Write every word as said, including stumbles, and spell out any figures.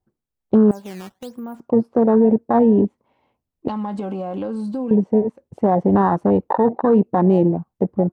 En las zonas pues, más costeras del país, la mayoría de los dulces se hacen a base de coco y panela. De pronto